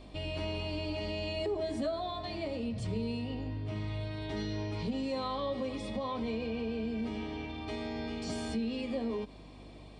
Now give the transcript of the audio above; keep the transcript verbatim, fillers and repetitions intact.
He was only eighteen. He always wanted to see the